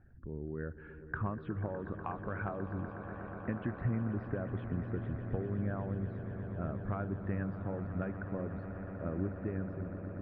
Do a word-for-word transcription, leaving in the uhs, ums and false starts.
where concert halls, opera houses, entertainment establishments such as bowling alleys, uh, private dance halls, nightclubs uh, with dancing,